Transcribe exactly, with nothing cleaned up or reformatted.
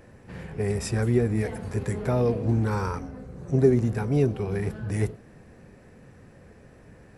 Eh, se había de, detectado una, un debilitamiento de, de